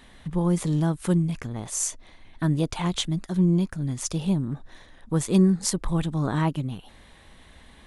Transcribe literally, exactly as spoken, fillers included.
The boy's love for Nicholas, and the attachment of Nicholas to him, was insupportable agony.